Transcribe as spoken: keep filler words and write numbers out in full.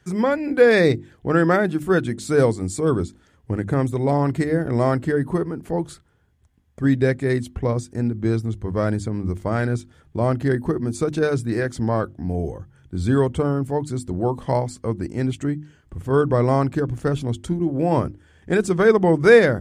It's Monday. I want to remind you, Frederick Sales and Service. When it comes to lawn care and lawn care equipment, folks, three decades plus in the business, providing some of the finest lawn care equipment, such as the Exmark mower. The Zero Turn, folks, is the workhorse of the industry, preferred by lawn care professionals two to one. And it's available there